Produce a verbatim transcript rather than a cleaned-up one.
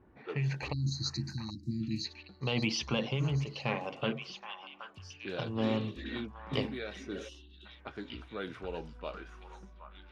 Who's the closest to Cad? Maybe, maybe split him into Cad. Hope he's. Yeah. And then. Yeah. D B S is. I think maybe one on both.